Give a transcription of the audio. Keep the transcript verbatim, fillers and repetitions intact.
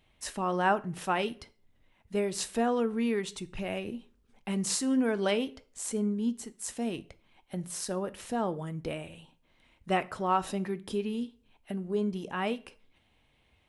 fall out and fight, there's fell arrears to pay, and soon or late sin meets its fate, and so it fell one day. That claw-fingered kitty and Windy Ike